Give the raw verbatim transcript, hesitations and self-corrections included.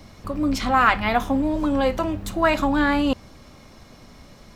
ก็มึงฉลาดไงแล้วเขาโง่มึงเลยต้องช่วยเขาไง